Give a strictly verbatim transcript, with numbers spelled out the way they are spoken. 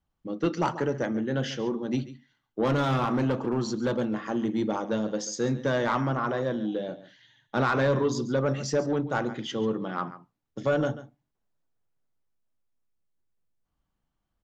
ما تطلع كده تعمل لنا الشاورما دي، وانا اعمل لك الرز بلبن نحلي بيه بعدها. بس انت يا عم، انا عليا ال... انا عليا الرز بلبن حساب، وانت عليك الشاورما يا عم. اتفقنا.